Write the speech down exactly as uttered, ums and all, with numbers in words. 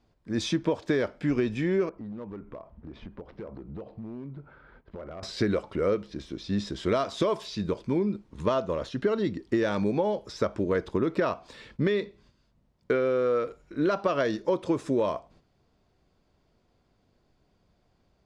Les supporters purs et durs, ils n'en veulent pas. Les supporters de Dortmund, voilà, c'est leur club, c'est ceci, c'est cela, sauf si Dortmund va dans la Super League. Et à un moment, ça pourrait être le cas. Mais euh, là, pareil, autrefois,